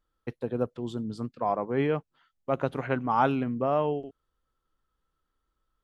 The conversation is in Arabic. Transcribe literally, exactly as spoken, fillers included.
حته كده بتوزن ميزانة العربيه. بقى كده تروح للمعلم بقى